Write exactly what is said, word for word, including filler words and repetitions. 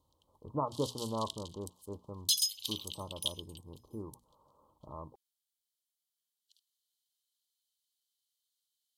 it's not just an announcement. There's there's some food for thought I've added in here too. Um,